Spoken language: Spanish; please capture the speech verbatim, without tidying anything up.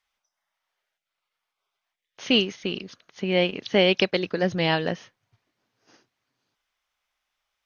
Sí, sí, sí, de- sé de qué películas me hablas.